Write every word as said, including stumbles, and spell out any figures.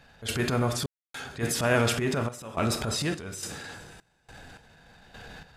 später noch zu, jetzt zwei Jahre später, was da auch alles passiert ist.